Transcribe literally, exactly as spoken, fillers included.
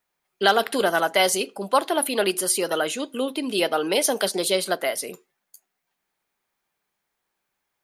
La lectura de la tesi comporta la finalització de l'ajut l'últim dia del mes en què es llegeix la tesi.